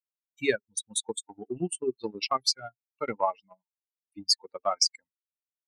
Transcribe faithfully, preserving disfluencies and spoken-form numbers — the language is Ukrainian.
і етнос московського улусу залишався переважно фінсько-татарським.